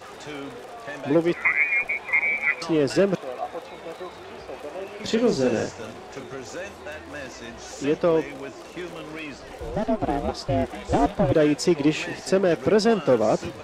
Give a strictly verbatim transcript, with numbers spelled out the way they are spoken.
Zem prirodzené. Je to vydající, když chceme prezentovat